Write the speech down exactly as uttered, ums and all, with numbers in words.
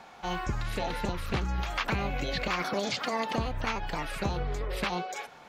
Fé, fé, fé, antes carro estou até café, fé.